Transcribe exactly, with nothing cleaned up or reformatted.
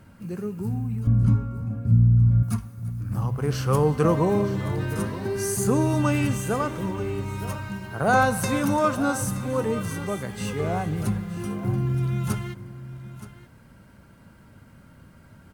другую. Но пришел другой с суммой золотой. Разве можно спорить с богачами?